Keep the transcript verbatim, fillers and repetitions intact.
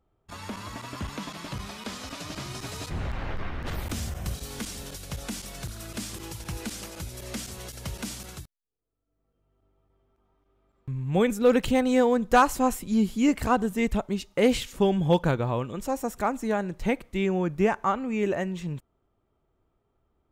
Moinsen Leute, Kern hier, und das, was ihr hier gerade seht, hat mich echt vom Hocker gehauen. Und zwar ist das Ganze ja eine Tech-Demo der Unreal Engine